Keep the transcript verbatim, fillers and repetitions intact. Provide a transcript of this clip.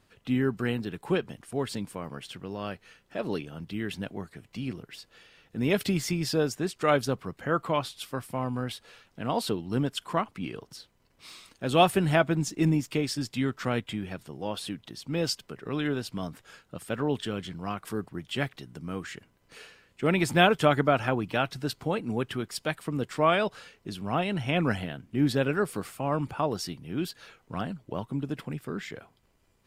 Deere-branded equipment, forcing farmers to rely heavily on Deere's network of dealers. And the F T C says this drives up repair costs for farmers and also limits crop yields. As often happens in these cases, Deere tried to have the lawsuit dismissed, but earlier this month, a federal judge in Rockford rejected the motion. Joining us now to talk about how we got to this point and what to expect from the trial is Ryan Hanrahan, news editor for Farm Policy News. Ryan, welcome to the twenty-first Show.